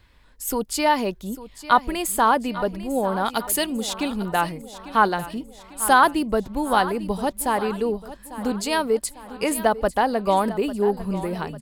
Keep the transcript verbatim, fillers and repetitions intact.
ਸੋਚਿਆ ਹੈ ਕਿ ਆਪਣੇ ਸਾਹ ਦੀ ਬਦਬੂ ਆਉਣਾ ਅਕਸਰ ਮੁਸ਼ਕਿਲ ਹੁੰਦਾ ਹੈ, ਹਾਲਾਂਕਿ ਸਾਹ ਦੀ ਬਦਬੂ ਵਾਲੇ ਬਹੁਤ ਸਾਰੇ ਲੋਕ ਦੂਜਿਆਂ ਵਿੱਚ ਇਸ ਦਾ ਪਤਾ ਲਗਾਉਣ ਦੇ ਯੋਗ ਹੁੰਦੇ ਹਨ।